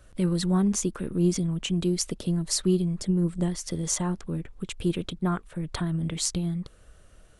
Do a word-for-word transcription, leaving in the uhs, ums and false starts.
There was one secret reason which induced the King of Sweden to move thus to the southward, which Peter did not for a time understand.